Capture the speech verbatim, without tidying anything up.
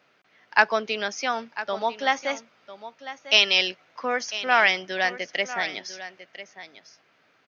A continuación, a tomó, continuación clases tomó clases en el Cours Florent durante, durante tres años.